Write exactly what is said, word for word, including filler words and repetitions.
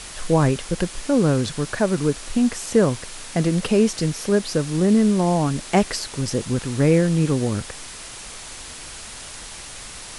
white, but the pillows were covered with pink silk and encased in slips of linen lawn exquisite with rare needlework.